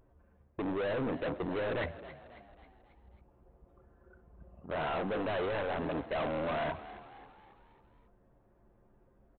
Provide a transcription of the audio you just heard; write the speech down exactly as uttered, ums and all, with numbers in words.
kinh giới, mình trồng kinh giới đây. Và ở bên đây là mình trồng